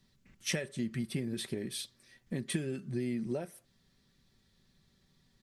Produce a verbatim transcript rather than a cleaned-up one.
ChatGPT in this case. And to the left